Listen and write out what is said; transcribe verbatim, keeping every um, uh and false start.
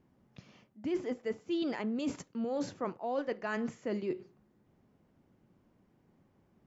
This is the scene I missed most from all the guns salute.